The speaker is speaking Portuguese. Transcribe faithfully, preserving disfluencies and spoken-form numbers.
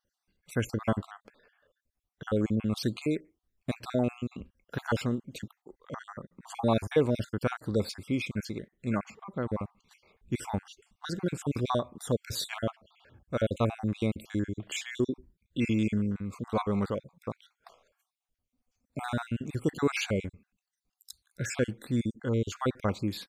festa branca, galinha, não sei o quê. Então, o que é que acham? Tipo, uh, vão lá ver, vão lá espreitar, aquilo deve ser fixe, não sei o quê. E nós, ok, bora. E fomos. Basicamente fomos lá só passear. Uh, estava num ambiente de chill e um, fomos lá ver uma joga. Pronto. Um, e o que é que eu achei? Achei que as white parties